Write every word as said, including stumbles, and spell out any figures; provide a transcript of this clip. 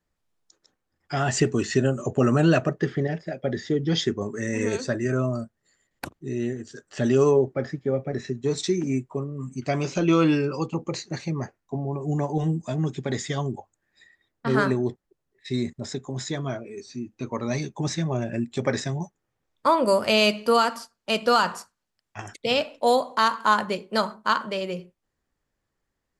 Ah, sí, pues hicieron, o por lo menos en la parte final se apareció Yoshi, pues, eh, Ujú. salieron, eh, s- salió, parece que va a aparecer Yoshi y con y también salió el otro personaje más, como uno, uno, un- a uno que parecía hongo. Le, le Ajá. gustó, sí, no sé cómo se llama, eh, si te acordáis, ¿cómo se llama el que parecía hongo? Hongo, eh, Toad, eh, Toad. Ah, Toad. T O A A D. No, A D D.